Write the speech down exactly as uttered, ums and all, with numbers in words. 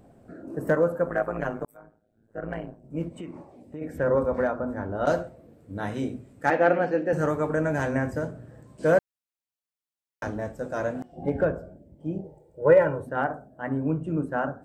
तर सर्वच कपडे आपण घालतो का? तर नाही, निश्चित ते सर्व कपडे आपण घालत नाही. काय कारण असेल ते सर्व कपडे न घालण्याचं? तर घालण्याचं कारण एकच की वयानुसार आणि उंचीनुसार